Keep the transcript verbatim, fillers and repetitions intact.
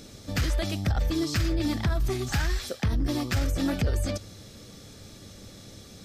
Just like a coffee machine in an outfit, uh, so I'm gonna go somewhere close to